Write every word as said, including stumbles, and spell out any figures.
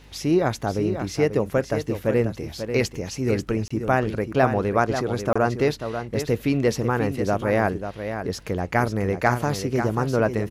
Sí, hasta veintisiete ofertas diferentes. Este ha sido el principal reclamo de bares y restaurantes este fin de semana en Ciudad Real. Es que la carne de caza sigue llamando la atención.